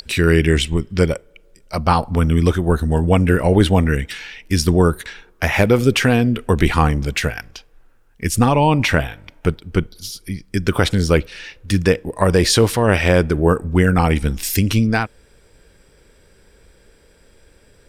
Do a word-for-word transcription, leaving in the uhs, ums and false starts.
curators that about when we look at work and we're wonder, always wondering, is the work ahead of the trend or behind the trend? It's not on trend, but but the question is like, did they are they so far ahead that we're we're not even thinking that?